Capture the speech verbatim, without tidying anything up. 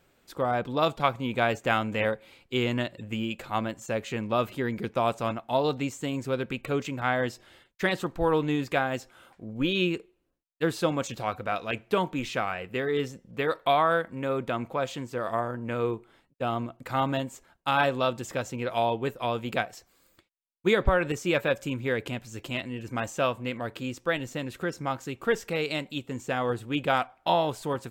subscribe. Love talking to you guys down there in the comment section. Love hearing your thoughts on all of these things, whether it be coaching hires, transfer portal news, guys. We there's so much to talk about. Like, don't be shy. There is there are no dumb questions. There are no dumb comments. I love discussing it all with all of you guys. We are part of the C F F team here at Campus of Canton. It is myself, Nate Marquise, Brandon Sanders, Chris Moxley, Chris K, and Ethan Sowers. We got all sorts of